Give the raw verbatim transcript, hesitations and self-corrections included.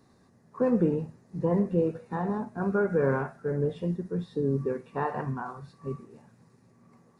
Quimby then gave Hanna and Barbera permission to pursue their cat and mouse idea.